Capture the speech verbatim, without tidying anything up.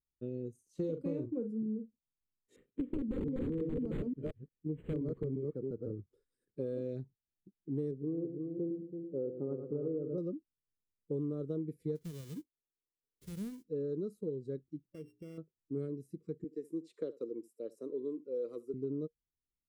Ee, şey Şaka yapalım. yapmadın mı? Ben yapmadım adam. Muhtemelen konuyu kapatalım. Ee, mezun e, sanatçılara yazalım. Onlardan bir fiyat alalım. Ee, nasıl olacak? İlk başta mühendislik fakültesini çıkartalım istersen. Onun e, hazırlığını